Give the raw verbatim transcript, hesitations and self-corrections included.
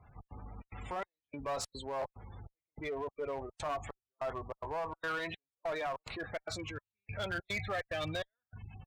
front engine bus as well. It can be a little bit over the top for the driver, but I love rear engine. Oh yeah, look, your passenger seat underneath right down there.